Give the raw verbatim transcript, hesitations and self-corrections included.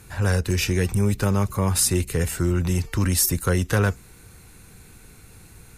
lehetőséget nyújtanak a székelyföldi turisztikai telep